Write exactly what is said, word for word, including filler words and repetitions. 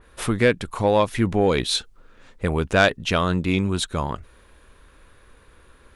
forget to call off your boys." And with that, John Dean was gone.